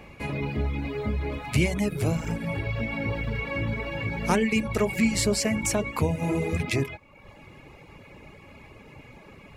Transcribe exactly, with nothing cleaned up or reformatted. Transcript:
viene e va, all'improvviso senza accorgerti.